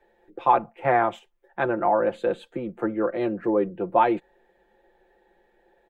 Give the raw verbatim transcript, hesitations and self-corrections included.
podcast, and an R S S feed for your Android device.